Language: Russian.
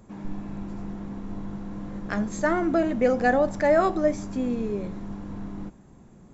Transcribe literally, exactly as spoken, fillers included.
ансамбль белгородской области